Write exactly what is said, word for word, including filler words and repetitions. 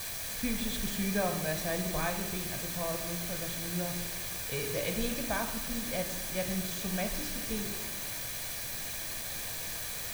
fysiske sygdomme, altså alle de brækkede ben og det forhøjet blodtryk og så videre, øh, er det ikke bare fordi, at ja, den somatiske del